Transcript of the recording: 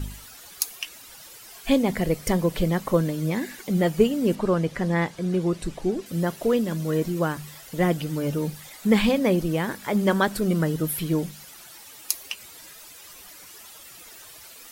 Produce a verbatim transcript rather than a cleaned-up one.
Hena ka rectangle kena kona inya na thiini kuronekana ni gutuku na kwina mweri wa rangi mweru na hena iria na matu ni mairu biu.